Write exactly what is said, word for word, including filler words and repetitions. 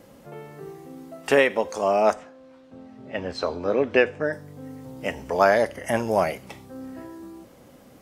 tablecloth, and it's a little different in black and white.